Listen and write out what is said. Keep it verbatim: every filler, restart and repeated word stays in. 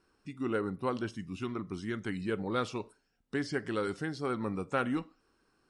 y la eventual destitución del presidente Guillermo Lasso, pese a que la defensa del mandatario